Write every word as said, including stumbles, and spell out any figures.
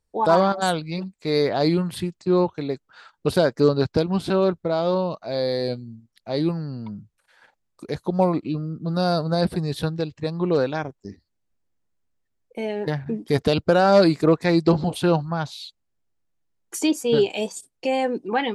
Contaban Wow. a alguien que hay un sitio que le, o sea, que donde está el Museo del Prado, eh, hay un, es como un- una, una definición del triángulo del arte, Eh, ¿ya? Que está el Prado y creo que hay dos museos más. sí, Eh, sí, es que, bueno,